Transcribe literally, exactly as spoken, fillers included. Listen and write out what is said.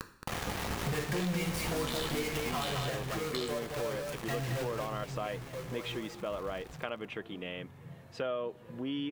If you're looking for it, if you're looking for it on our site, make sure you spell it right. It's kind of a tricky name. So we